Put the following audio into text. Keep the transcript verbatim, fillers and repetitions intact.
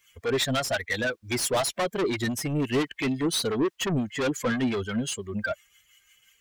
ऑपरेशनां सारकेल्या विस्वासपात्र एजन्सींनी रेट केल्ल्यो सर्वोच्च म्युच्युअल फंड येवजण्यो सोदून काड.